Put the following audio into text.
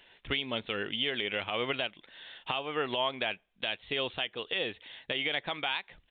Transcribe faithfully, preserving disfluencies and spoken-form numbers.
three months or a year later, however that, however long that, that sales cycle is, that you're going to come back